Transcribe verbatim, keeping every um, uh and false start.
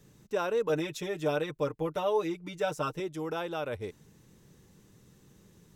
ત્યારે બને છે જ્યારે પરપોટાઓ એકબીજા સાથે જોડાયેલા રહે.